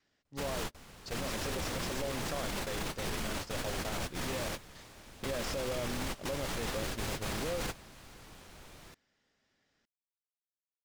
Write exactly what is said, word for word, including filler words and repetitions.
Right. So no, it's, it's, it's a long time they, they managed to hold out. Yeah. Yeah, so um, long after they got